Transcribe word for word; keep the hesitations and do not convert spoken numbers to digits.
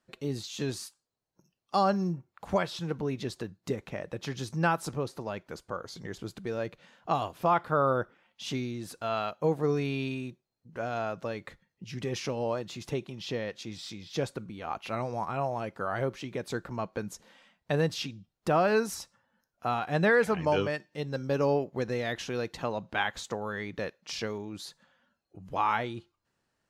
is just unquestionably just a dickhead, that you're just not supposed to like this person. You're supposed to be like, oh, fuck her. She's uh, overly uh, like judicial and she's taking shit. She's she's just a biatch. I don't want. I don't like her. I hope she gets her comeuppance. And then she does. Uh, and there is a kind moment of. in the middle where they actually like tell a backstory that shows why